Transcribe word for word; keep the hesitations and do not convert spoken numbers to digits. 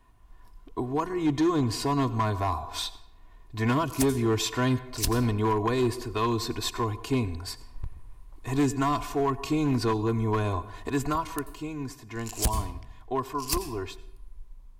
What are you doing, son of my vows? Do not give your strength to women, your ways to those who destroy kings. It is not for kings, O Lemuel. It is not for kings to drink wine, or for rulers